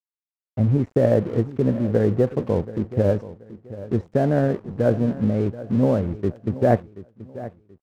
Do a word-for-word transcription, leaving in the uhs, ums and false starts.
And he said it's going to be very difficult because the center doesn't make noise. It's exact.